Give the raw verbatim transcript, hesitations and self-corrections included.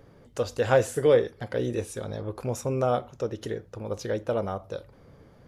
として、はい、すごいなんかいいですよね。僕もそんなことできる友達がいたらなって